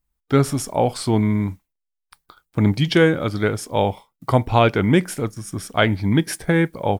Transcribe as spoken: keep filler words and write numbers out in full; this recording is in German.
Das ist auch so ein von einem D J, also der ist auch compiled and mixed, also es ist eigentlich ein Mixtape, auch